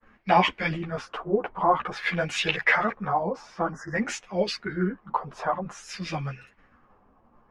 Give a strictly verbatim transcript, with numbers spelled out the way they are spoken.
Nach Berliners Tod brach das finanzielle Kartenhaus seines längst ausgehöhlten Konzerns zusammen.